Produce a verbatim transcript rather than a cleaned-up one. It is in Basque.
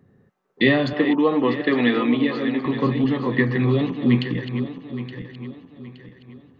Ea asteburuan bostehun edo mila zaineko korpusa kopiatzen dudan wikia.